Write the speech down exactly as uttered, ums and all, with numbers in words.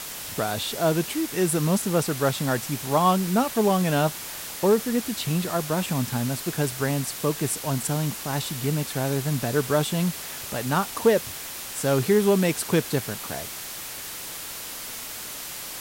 Brush. Uh, the truth is that most of us are brushing our teeth wrong, not for long enough, or we forget to change our brush on time. That's because brands focus on selling flashy gimmicks rather than better brushing, but not Quip. So here's what makes Quip different, Craig.